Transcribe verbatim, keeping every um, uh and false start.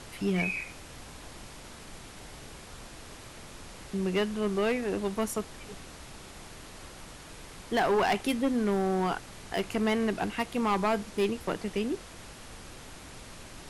فيها بجد والله ببسط. لا واكيد انه كمان نبقى نحكي مع بعض تاني في وقت تاني.